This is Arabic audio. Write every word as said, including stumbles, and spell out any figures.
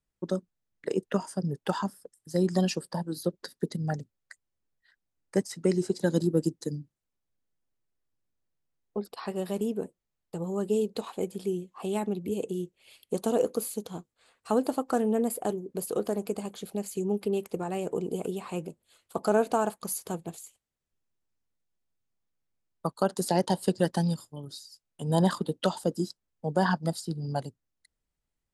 أوضة، لقيت تحفة من التحف زي اللي أنا شفتها بالظبط في بيت الملك. جت في بالي فكرة غريبة جدا. قلت حاجة غريبة. طب هو جايب التحفة دي ليه؟ هيعمل بيها ايه؟ يا ترى ايه قصتها؟ حاولت افكر ان انا اسأله، بس قلت انا كده هكشف نفسي وممكن يكتب عليا يقول لي اي حاجة. فقررت اعرف قصتها بنفسي. فكرت ساعتها في فكرة تانية خالص، إن أنا آخد التحفة دي وأبيعها بنفسي للملك.